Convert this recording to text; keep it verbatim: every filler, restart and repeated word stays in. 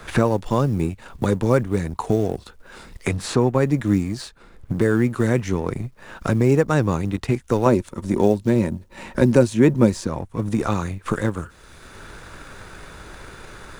fell upon me, my blood ran cold. And so by degrees, very gradually, I made up my mind to take the life of the old man, and thus rid myself of the eye forever.